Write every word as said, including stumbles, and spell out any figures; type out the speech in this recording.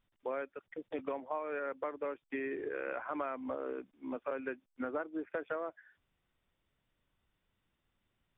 باید قسم گام ها برداشت که همه مسائل نظر گرفته شود.